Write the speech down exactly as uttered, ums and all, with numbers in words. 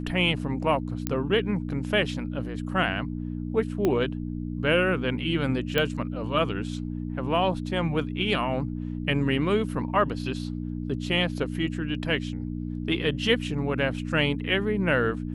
obtained from Glaucus the written confession of his crime, which would, better than even the judgment of others, have lost him with Aeon and removed from Arbaces the chance of future detection. The Egyptian would have strained every nerve